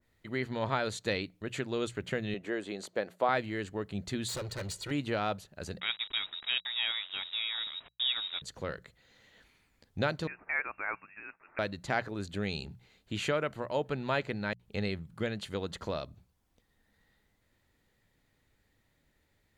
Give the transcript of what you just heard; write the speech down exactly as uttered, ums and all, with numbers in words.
Degree from Ohio State. Richard Lewis returned to New Jersey and spent five years working two, sometimes three jobs as an clerk. Not until he decided to tackle his dream. He showed up for open mic night in a Greenwich Village club.